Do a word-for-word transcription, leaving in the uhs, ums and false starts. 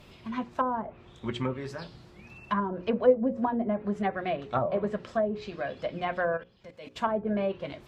And I thought... Which movie is that? Um, it, it was one that ne was never made. Oh. It was a play she wrote that never, that they tried to make and it